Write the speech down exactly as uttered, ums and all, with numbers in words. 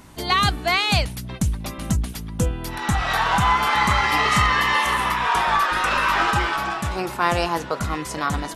La ves. I think Friday has become synonymous